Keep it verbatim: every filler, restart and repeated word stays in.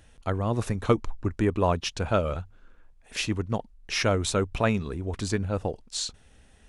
I rather think Hope would be obliged to her if she would not show so plainly what is in her thoughts.